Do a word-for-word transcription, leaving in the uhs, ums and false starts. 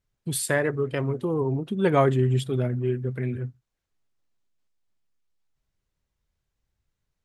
o cérebro, que é muito, muito legal de, de estudar, de, de aprender.